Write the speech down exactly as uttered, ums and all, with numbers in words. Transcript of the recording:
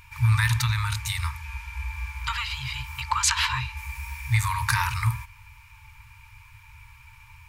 Umberto De Martino. Dove vivi e cosa fai? Vivo a Locarno.